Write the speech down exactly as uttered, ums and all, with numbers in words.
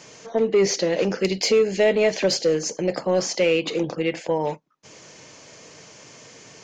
The Falcon booster included two vernier thrusters and the core stage included four.